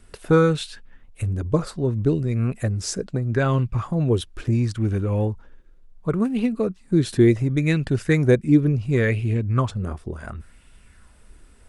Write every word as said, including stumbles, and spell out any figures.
First, in the bustle of building and settling down, Pahom was pleased with it all, but when he got used to it, he began to think that even here he had not enough land.